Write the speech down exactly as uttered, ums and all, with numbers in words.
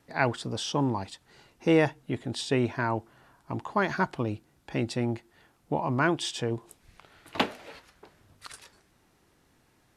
out of the sunlight. Here you can see how I'm quite happily painting what amounts to